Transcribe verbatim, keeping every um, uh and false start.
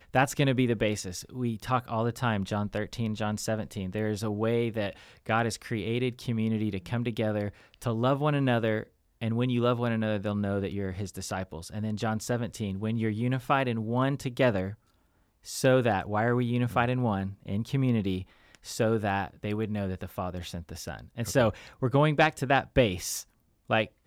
That's going to be the basis. We talk all the time, John thirteen, John seventeen. There's a way that God has created community to come together, to love one another, and when you love one another, they'll know that you're his disciples. And then John seventeen, when you're unified in one together, so that, why are we unified in one, in community, so that they would know that the Father sent the Son. And okay. so we're going back to that base, like